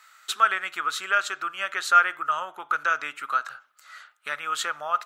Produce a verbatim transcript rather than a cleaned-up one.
بپتسمہ لینے کے وسیلہ سے دنیا کے سارے گناہوں کو کندھا دے چکا تھا، یعنی اسے موت